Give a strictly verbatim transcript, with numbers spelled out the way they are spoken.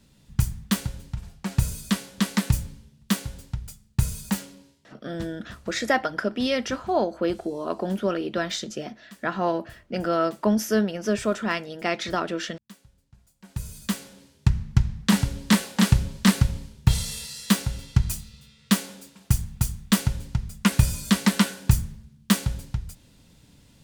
嗯，我是在本科毕业之后回国工作了一段时间，然后那个公司名字说出来你应该知道，就是